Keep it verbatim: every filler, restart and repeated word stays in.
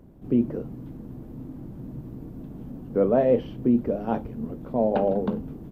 speaker. The last speaker I can recall